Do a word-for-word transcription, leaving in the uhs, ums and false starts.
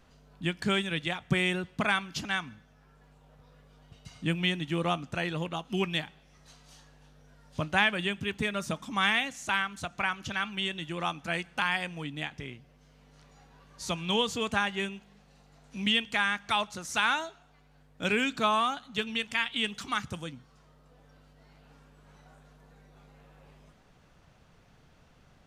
ยังเคยระยะเปลปรำชนำยังมีนโยบายไตรละหดบุญเนี่ยผลท้ายแบบยังเปรียบเทียบเราสกไม้สามสปรำชนะมีนโยบายไตรตายมวยเนี่ยทีสมนุสัวทายังมีนกาเกาสสาหรือก็ยังมีนกาเอียนขมาตะวิง